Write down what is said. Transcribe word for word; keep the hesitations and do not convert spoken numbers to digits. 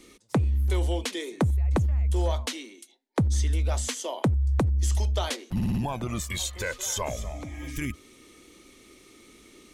Eu voltei, tô aqui, se liga só, escuta aí. Motherless Stat Song.